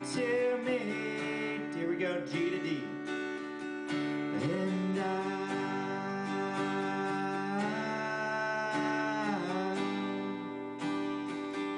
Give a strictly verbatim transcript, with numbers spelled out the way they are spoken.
to me. Here we go, G to D. And I,